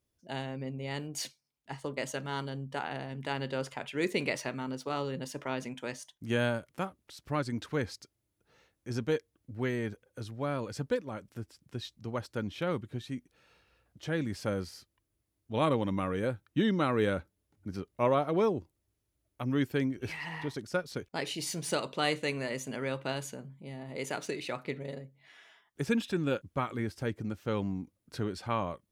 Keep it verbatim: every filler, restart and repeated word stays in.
Um, in the end, Ethel gets her man, and um, Diana Doe's character Ruthien gets her man as well in a surprising twist. Yeah, that surprising twist is a bit weird as well. It's a bit like the the, the West End show, because she, Chailey says, well, I don't want to marry her. You marry her. And he says, all right, I will. And Ruthien yeah. just accepts it. Like she's some sort of plaything that isn't a real person. Yeah, it's absolutely shocking, really. It's interesting that Batley has taken the film to its heart.